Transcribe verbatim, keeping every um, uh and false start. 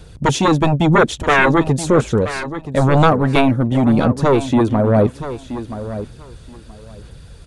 but she has been bewitched by a wicked sorceress, and will not regain her beauty until she is my wife.